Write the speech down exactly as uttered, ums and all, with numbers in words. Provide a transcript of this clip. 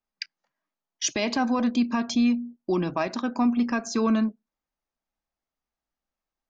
Später wurde die Partie ohne weitere Komplikationen